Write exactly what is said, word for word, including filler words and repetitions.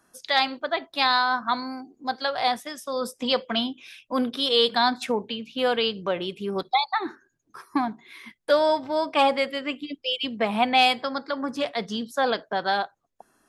उस टाइम पता क्या, हम मतलब ऐसे सोच थी अपनी, उनकी एक आंख छोटी थी और एक बड़ी थी, होता है ना। तो वो कह देते थे कि मेरी बहन है, तो मतलब मुझे अजीब सा लगता था।